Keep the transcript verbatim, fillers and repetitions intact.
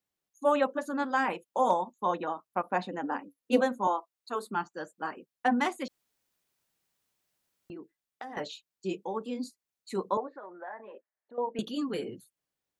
for your personal life or for your professional life, even for Toastmasters life. A message you urge the audience to also learn it to begin with.